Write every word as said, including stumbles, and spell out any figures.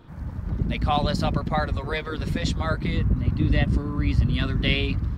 They call this upper part of the river the fish market, and they do that for a reason. The other day,